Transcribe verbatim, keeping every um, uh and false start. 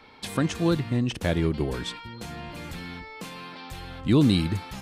Frenchwood hinged patio doors. You'll need